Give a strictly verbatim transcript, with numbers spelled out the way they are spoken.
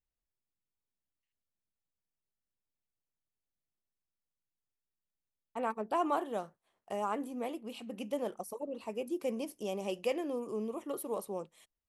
انا عملتها مره. آه، عندي مالك بيحب جدا الاثار والحاجات دي، كان نفسي يعني هيتجنن ون- ونروح الاقصر واسوان.